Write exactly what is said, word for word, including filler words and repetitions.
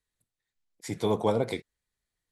Si todo cuadra, que